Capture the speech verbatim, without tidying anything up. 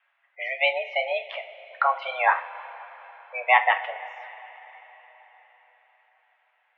Je bénis Scénic, continua. Hubert Perkins.